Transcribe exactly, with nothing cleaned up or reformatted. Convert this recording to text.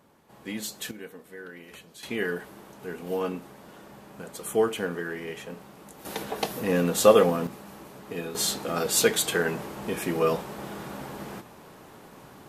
these two different variations here, there's one that's a four-turn variation, and this other one is a six-turn, if you will.